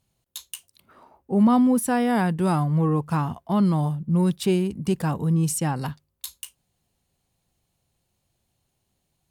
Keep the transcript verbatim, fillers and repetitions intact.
Umar Musa Yar'Adua nwụrụ ka ọ nọ n'oche dịka onye isi ala.